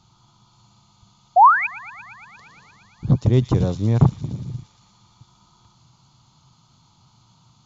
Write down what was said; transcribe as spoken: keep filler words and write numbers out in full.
Третий размер.